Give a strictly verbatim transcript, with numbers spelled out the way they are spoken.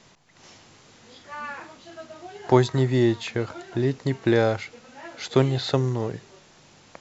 поздний вечер летний пляж что не со мной